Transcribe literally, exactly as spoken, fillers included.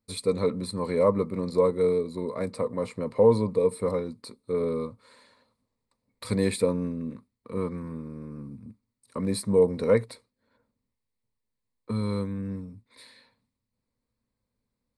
dass ich dann halt ein bisschen variabler bin und sage, so einen Tag mache ich mehr Pause, dafür halt, äh, trainiere ich dann, ähm, am nächsten Morgen direkt. Ähm